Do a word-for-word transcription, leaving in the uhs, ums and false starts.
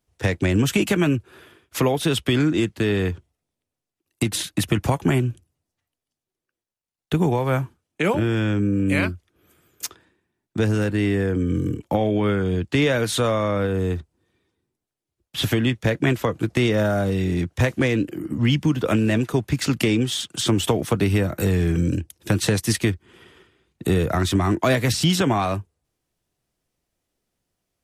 Pac-Man. Måske kan man få lov til at spille et, øh, et, et spil Pac-Man. Det kunne godt være. Jo, øhm, ja. Hvad hedder det? Øhm, og øh, det er altså øh, selvfølgelig Pac-Man-folkene. Det er øh, Pac-Man Rebooted og Namco Pixel Games, som står for det her øh, fantastiske øh, arrangement. Og jeg kan sige så meget.